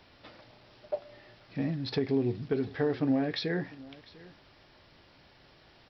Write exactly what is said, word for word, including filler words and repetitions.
Okay, let's take a little bit of paraffin wax here.